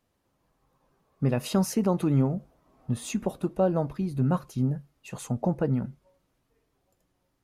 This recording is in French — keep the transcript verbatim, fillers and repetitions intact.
Mais la fiancée d'Antonio ne supporte pas l'emprise de Martine sur son compagnon.